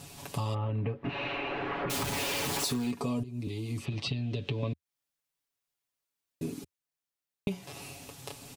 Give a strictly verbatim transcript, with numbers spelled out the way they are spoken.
and so accordingly if we'll change that one